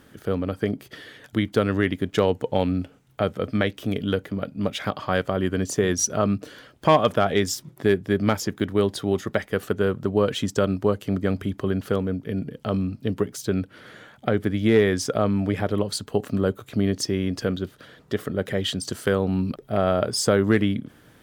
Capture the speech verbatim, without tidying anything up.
film. And I think we've done a really good job on of, of making it look much, much higher value than it is. Um, part of that is the the massive goodwill towards Rebecca for the, the work she's done working with young people in film in in, um, in Brixton over the years. Um, we had a lot of support from the local community in terms of different locations to film. Uh, so really